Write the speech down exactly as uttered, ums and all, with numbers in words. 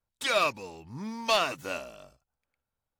Double mother!